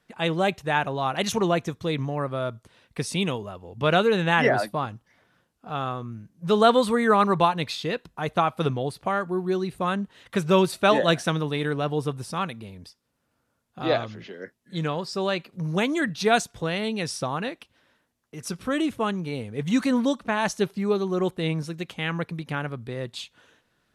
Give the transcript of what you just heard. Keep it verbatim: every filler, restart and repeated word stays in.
I liked that a lot. I just would have liked to have played more of a casino level. But other than that, yeah. it was fun. Um, the levels where you're on Robotnik's ship, I thought for the most part were really fun because those felt yeah. like some of the later levels of the Sonic games. Yeah, um, for sure. You know, so like when you're just playing as Sonic, it's a pretty fun game. If you can look past a few of the little things, like the camera can be kind of a bitch.